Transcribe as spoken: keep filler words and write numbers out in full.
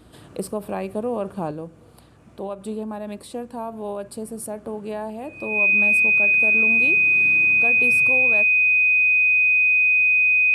इसको फ्राई करो और खा लो। तो अब जो ये हमारा मिक्सचर था वो अच्छे से सेट हो गया है, तो अब मैं इसको कट कर लूँगी। कट इसको